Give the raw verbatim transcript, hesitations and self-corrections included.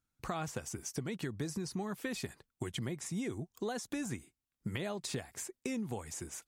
Processes to make your business more efficient, which makes you less busy. Mail checks, invoices,